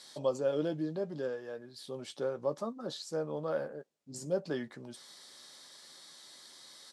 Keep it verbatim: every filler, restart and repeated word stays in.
Olmaz yani öyle birine bile yani sonuçta vatandaş sen ona, eee, hizmetle yükümlüsün.